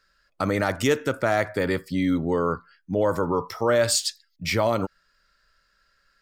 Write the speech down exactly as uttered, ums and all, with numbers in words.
I mean, I get the fact that if you were more of a repressed genre,